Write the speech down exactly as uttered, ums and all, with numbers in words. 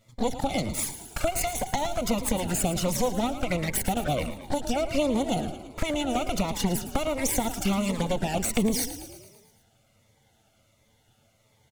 With Quince. Quince has all the jet-setting essentials you'll want for your next getaway, like European living, premium luggage options, buttery soft Italian leather bags, and